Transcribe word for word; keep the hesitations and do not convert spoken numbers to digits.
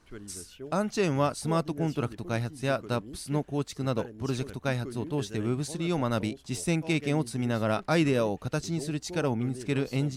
アンチェーンはスマートコントラクト開発や ダップス の構築などプロジェクト開発を通して ウェブスリー を学び、実践経験を積みながらアイデアを形にする力を身につけるエンジニア